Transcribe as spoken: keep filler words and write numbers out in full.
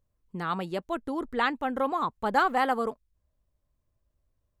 நாம எப்போ tour plan பண்றோமோ அப்பதான் வேல வரும்.